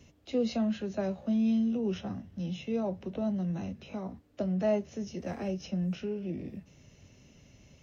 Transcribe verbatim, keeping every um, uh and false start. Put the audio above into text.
就像是在婚姻路上，你需要不断的买票，等待自己的爱情之旅。